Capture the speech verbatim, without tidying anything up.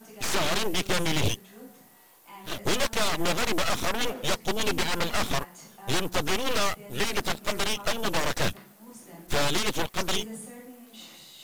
شعر بكامله. هناك مغاربة آخرون يقومون بعمل آخر، ينتظرون ليلة القدر المباركة. فليلة القدر